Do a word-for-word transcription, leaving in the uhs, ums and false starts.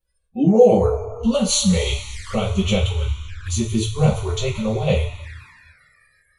"Lord, bless me!" cried the gentleman, as if his breath were taken away.